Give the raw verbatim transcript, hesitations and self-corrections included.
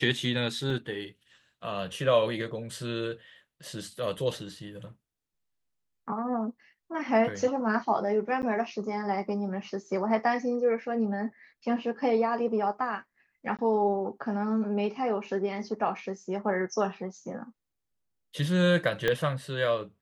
学期呢是得呃去到一个公司实呃做实习的。哦，那还其对。实蛮好的，有专门儿的时间来给你们实习。我还担心就是说你们平时课业压力比较大，然后可能没太有时间去找实习或者是做实习呢。其实感觉上是要